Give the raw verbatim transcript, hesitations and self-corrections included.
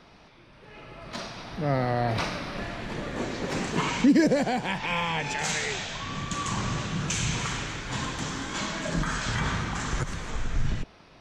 Uh. Johnny.